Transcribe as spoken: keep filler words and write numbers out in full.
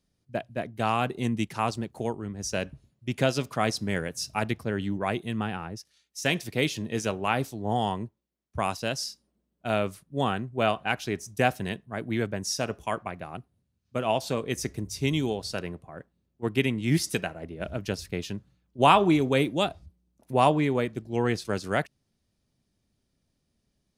that, that God in the cosmic courtroom has said, because of Christ's merits, I declare you right in my eyes. Sanctification is a lifelong process of one, well, actually it's definite, right? We have been set apart by God, but also it's a continual setting apart. We're getting used to that idea of justification while we await what? While we await the glorious resurrection.